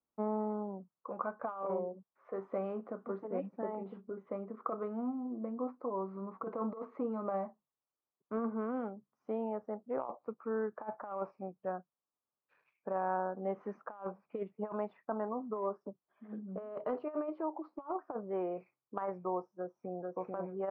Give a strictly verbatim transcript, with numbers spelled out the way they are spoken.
Hum, Com cacau sei. sessenta por cento, Interessante. setenta por cento, fica bem, bem gostoso. Não fica tão docinho, né? Uhum. Sim, eu sempre opto por cacau, assim, pra, pra nesses casos que ele realmente fica menos doce. Uhum. É, antigamente eu costumava fazer mais doces, assim, eu fazia